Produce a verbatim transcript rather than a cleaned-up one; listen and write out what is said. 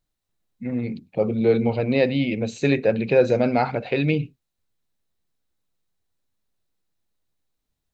مم. طب المغنية دي مثلت قبل كده زمان مع أحمد حلمي؟